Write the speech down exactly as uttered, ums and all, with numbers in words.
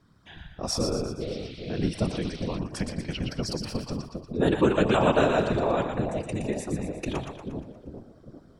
Alltså, jag litar inte riktigt på en tekniker som inte kan stoppa fötterna. Men du borde vara glad att du har en tekniker som är glad.